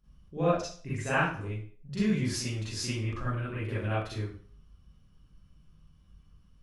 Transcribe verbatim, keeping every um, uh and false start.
What, exactly, do you seem to see me permanently given up to?